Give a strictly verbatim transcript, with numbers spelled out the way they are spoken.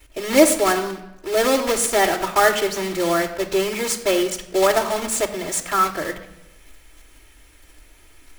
In this one, little was said of the hardships endured, the dangers faced, or the homesickness conquered.